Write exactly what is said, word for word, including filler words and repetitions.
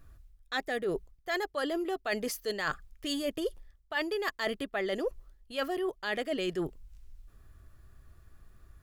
అతడు తన పొలంలో పండిస్తున్న తీయటి, పండిన అరటిపళ్ళను ఎవరూ అడగలేదు.